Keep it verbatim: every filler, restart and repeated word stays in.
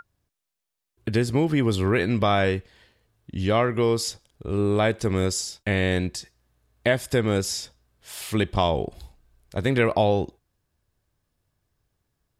This movie was written by Yorgos Lanthimos and Efthymios Flippou. I think they're all